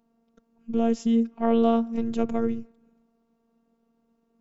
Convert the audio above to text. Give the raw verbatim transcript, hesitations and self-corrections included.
Blaise, Arla, and Jabari.